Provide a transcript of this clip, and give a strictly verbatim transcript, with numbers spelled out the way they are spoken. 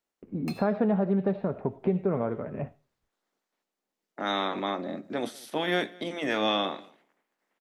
最初に始めた人の特権っていうのがあるからね。ああ、まあね。でもそういう意味では、